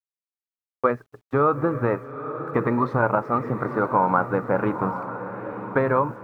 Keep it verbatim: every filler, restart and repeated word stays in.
Pues yo desde que tengo uso de razón siempre he sido como más de perritos, pero